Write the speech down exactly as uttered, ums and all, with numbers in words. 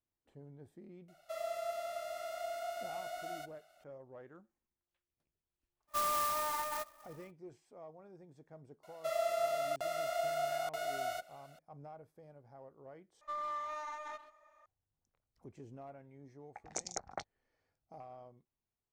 Tune the feed. Yeah, pretty wet uh, writer. I think this, uh, one of the things that comes across uh, using this pen now is um, I'm not a fan of how it writes, which is not unusual for me. Um,